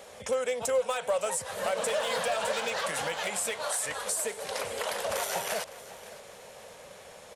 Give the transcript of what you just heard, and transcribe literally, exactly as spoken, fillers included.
including two of my brothers. I'm taking you down to the nick, 'cause you make me sick, sick, sick.